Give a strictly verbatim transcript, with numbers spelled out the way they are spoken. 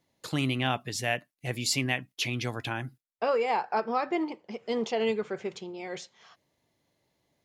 cleaning up. Is that, have you seen that change over time? Oh, yeah. Uh, well, I've been in Chattanooga for fifteen years.